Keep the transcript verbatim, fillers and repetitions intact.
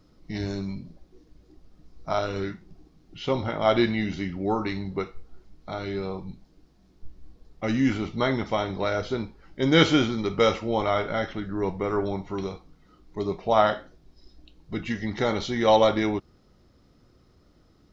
and I somehow, I didn't use these wording, but I um, I use this magnifying glass, and and this isn't the best one. I actually drew a better one for the for the plaque, but you can kind of see all I did was